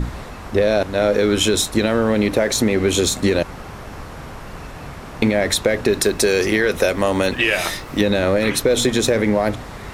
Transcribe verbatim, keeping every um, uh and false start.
Yeah, no, it was just, you know, I remember when you texted me, it was just, you know, I expected to, to hear at that moment. Yeah. You know, and especially just having watched